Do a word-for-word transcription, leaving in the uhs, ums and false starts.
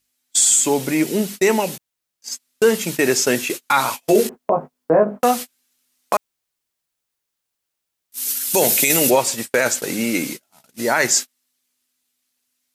sobre um tema bastante interessante, a roupa certa. Bom, quem não gosta de festa, e aliás,